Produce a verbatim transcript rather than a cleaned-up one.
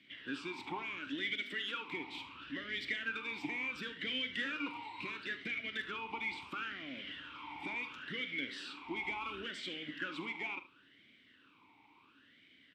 This is Grant leaving it for Jokic. Murray's got it in his hands. He'll go again. Can't get that one to go, but he's fouled. Thank goodness we got a whistle because we got